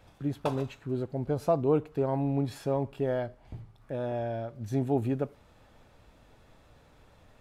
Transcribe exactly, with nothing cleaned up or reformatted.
principalmente que usa compensador, que tem uma munição que é, é desenvolvida